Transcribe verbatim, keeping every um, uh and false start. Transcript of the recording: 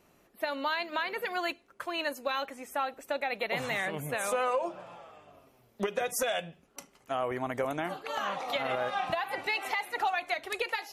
So mine, mine isn't really clean as well because you still, still got to get in there. So. so, with that said, oh, you want to go in there? Oh, get All it. Right. That's a big testicle right there. Can we get that?